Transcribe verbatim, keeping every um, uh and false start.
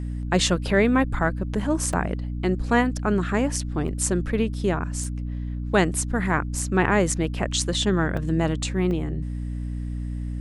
I shall carry my park up the hillside, and plant on the highest point some pretty kiosk, whence perhaps my eyes may catch the shimmer of the Mediterranean.